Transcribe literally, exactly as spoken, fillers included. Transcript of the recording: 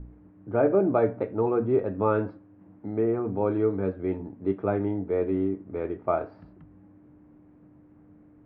Driven by technology advance, mail volume has been declining very, very fast.